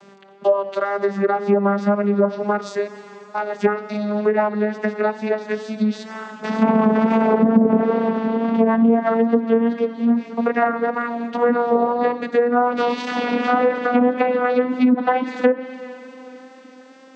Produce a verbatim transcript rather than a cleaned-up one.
Otra desgracia más ha venido a sumarse a las ya innumerables desgracias de Siris. La mierda de cuestiones que superar de un duelo de veteranos. A esta vez que hay un